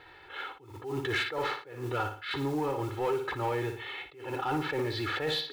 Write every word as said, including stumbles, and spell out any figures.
und bunte Stoffbänder, Schnur und Wollknäuel, deren Anfänge sie fest